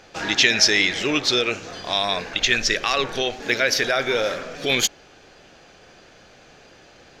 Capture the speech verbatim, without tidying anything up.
licenței Sulzer, a licenței ALCO, de care se leagă construcția